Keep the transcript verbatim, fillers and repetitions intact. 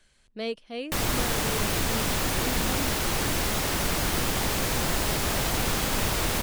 Make haste, my dear.